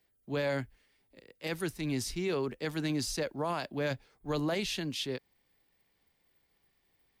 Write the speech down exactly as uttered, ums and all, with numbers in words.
where everything is healed, everything is set right, where relationship